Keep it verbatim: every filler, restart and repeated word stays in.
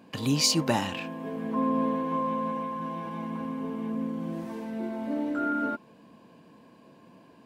Elise Hubert.